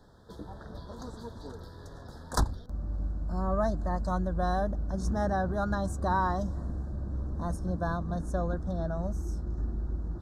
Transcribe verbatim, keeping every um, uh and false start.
Alright, back on the road. I just met a real nice guy asking about my solar panels.